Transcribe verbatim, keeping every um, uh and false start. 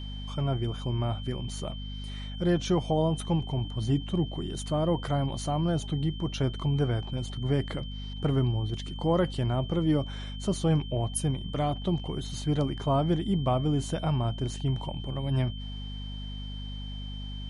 Johana Wilhelma Wilmsa. Reč je o holandskom kompozitoru koji je stvarao krajem osamnaestog i početkom devetnaestog veka. Prve muzički korak je napravio sa svojim ocem i bratom koji su svirali klavir i bavili se amaterskim komponovanjem.